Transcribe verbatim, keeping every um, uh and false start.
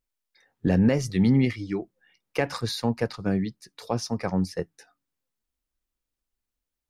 La Messe de Minuit Rio quatre cent quatre-vingt-huit trois cent quarante-sept.